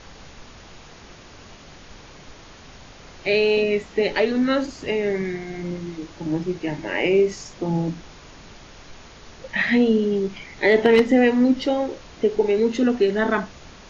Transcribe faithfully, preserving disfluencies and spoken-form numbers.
Este, hay unos, em, ¿cómo se llama esto? Ay, allá también se ve mucho, se come mucho lo que es la